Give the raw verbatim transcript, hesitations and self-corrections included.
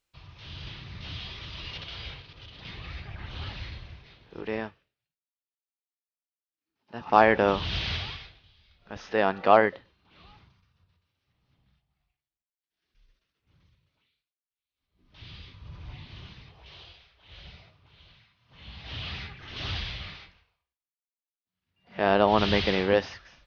Oh damn. That fire though. Gotta stay on guard. Yeah, I don't want to make any risks.